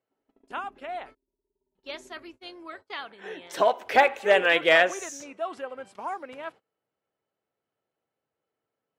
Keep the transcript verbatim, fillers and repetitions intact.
Top Keck. Guess everything worked out in the end. Top Keck then, I guess. We didn't need those elements of harmony after.